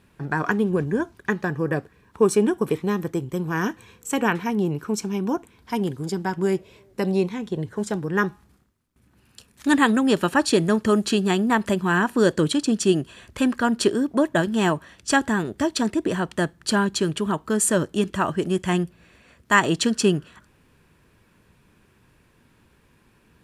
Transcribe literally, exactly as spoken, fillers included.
đảm bảo an ninh nguồn nước, an toàn hồ đập, hồ chứa nước của Việt Nam và tỉnh Thanh Hóa giai đoạn hai nghìn không trăm hai mươi mốt đến hai nghìn không trăm ba mươi, tầm nhìn hai nghìn không trăm bốn mươi lăm. Ngân hàng Nông nghiệp và Phát triển Nông thôn chi nhánh Nam Thanh Hóa vừa tổ chức chương trình Thêm con chữ bớt đói nghèo, trao tặng các trang thiết bị học tập cho trường Trung học cơ sở Yên Thọ, huyện Như Thanh. Tại chương trình,